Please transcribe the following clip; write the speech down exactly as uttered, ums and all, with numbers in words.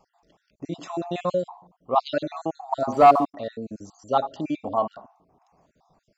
Lee Choo Neo, Rahayu Azam, and Zaki Muhammad.